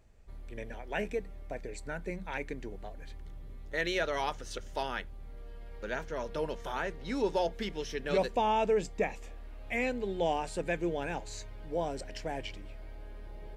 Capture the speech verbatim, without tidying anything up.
You may not like it, but there's nothing I can do about it. Any other officer, fine. But after Aldona five, you of all people should know Your that- Your father's death, and the loss of everyone else, was a tragedy.